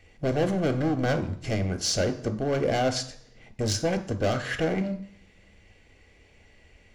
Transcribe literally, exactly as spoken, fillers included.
Whenever a new mountain came in sight, the boy asked, "Is that the Dachstein?"